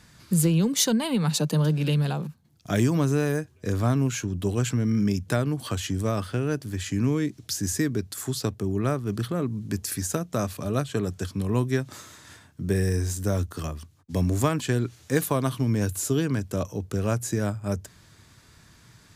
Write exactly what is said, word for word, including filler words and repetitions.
זה איום שונה ממה שאתם רגילים אליו. האיום הזה, הבנו שהוא דורש מאיתנו חשיבה אחרת ושינוי בסיסי בדפוס הפעולה, ובכלל בתפיסת ההפעלה של הטכנולוגיה בשדה הקרב. במובן של איפה אנחנו מייצרים את האופרציה הת...